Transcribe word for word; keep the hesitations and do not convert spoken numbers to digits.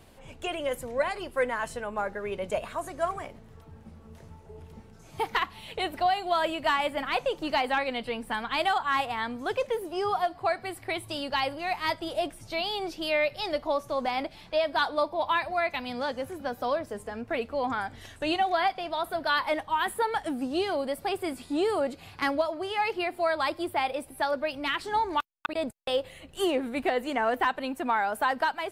getting us ready for National Margarita Day. How's it going? It's going well, you guys, and I think you guys are going to drink some. I know I am. Look at this view of Corpus Christi, you guys. We are at the Exchange here in the Coastal Bend. They have got local artwork. I mean, look, this is the solar system. Pretty cool, huh? But you know what? They've also got an awesome view. This place is huge, and what we are here for, like you said, is to celebrate National Margarita Day Eve because, you know, it's happening tomorrow. So I've got my